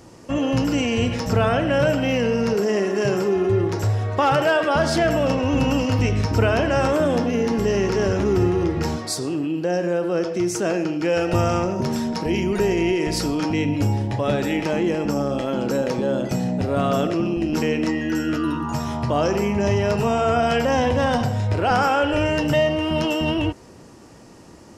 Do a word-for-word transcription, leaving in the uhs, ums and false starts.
ప్రాణమిల్లెదవు పరవశముంది ప్రాణమిల్లెదవు సుందరవతి సంగమా ప్రియుడేసు నిన్ పరిణయమాడగా రానుండెన్ పరిణయమాడగా రానుండెన్